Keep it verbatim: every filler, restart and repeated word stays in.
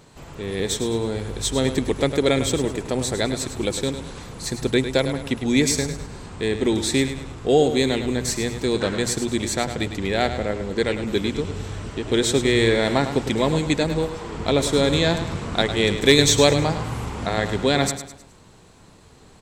Eh, eso es, es sumamente importante para nosotros porque estamos sacando en circulación ciento treinta armas que pudiesen eh, producir o bien algún accidente o también ser utilizadas para intimidar, para cometer algún delito. Y es por eso que además continuamos invitando a la ciudadanía a que entreguen su arma, a que puedan hacer